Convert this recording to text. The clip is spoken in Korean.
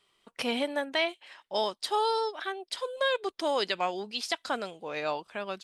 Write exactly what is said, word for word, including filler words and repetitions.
그렇게 했는데 어 처음 한 첫날부터 이제 막 오기 시작하는 거예요. 그래 가지고